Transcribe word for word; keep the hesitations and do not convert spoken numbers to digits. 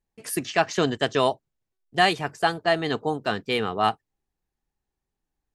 X 企画書ネタ帳だいひゃくさんかいめの今回のテーマは、